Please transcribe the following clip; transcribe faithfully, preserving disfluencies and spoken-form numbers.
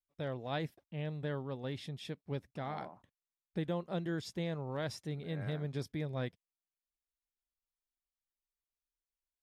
their life and their relationship with God. Oh. They don't understand resting yeah. in him and just being like,